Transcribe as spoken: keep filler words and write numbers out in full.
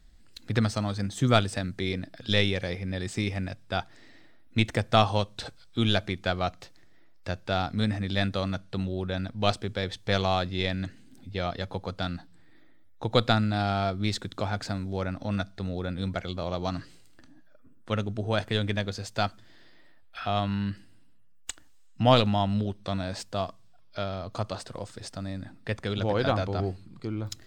miten mä sanoisin, syvällisempiin leijereihin, eli siihen, että mitkä tahot ylläpitävät tätä Münchenin lentoonnettomuuden, Busby Babes-pelaajien ja, ja koko tämän, koko tämän viisikymmentäkahdeksan vuoden onnettomuuden ympäriltä olevan, voidaanko puhua ehkä jonkinnäköisestä um, maailmaa muuttaneesta uh, katastrofista, niin ketkä ylläpitää voidaan tätä. Puhua, kyllä.